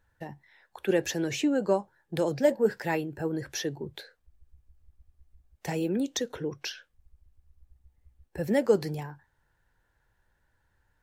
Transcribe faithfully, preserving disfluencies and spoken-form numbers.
które przenosiły go do odległych krain pełnych przygód. Tajemniczy klucz. Pewnego dnia